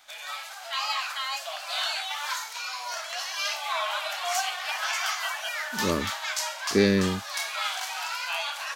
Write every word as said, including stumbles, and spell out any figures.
Wow. Que